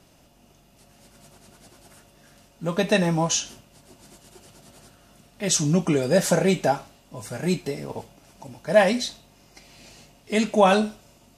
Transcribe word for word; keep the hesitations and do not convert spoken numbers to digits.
lo que tenemos es un núcleo de ferrita, o ferrite, o como queráis, el cual